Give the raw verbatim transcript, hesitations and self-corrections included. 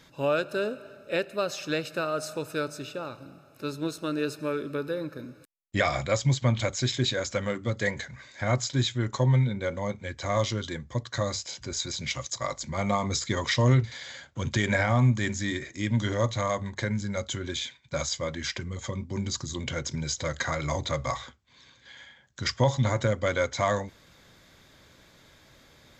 Heute etwas schlechter als vor vierzig Jahren. Das muss man erst mal überdenken. Ja, das muss man tatsächlich erst einmal überdenken. Herzlich willkommen in der neunten Etage, dem Podcast des Wissenschaftsrats. Mein Name ist Georg Scholl und den Herrn, den Sie eben gehört haben, kennen Sie natürlich. Das war die Stimme von Bundesgesundheitsminister Karl Lauterbach. Gesprochen hat er bei der Tagung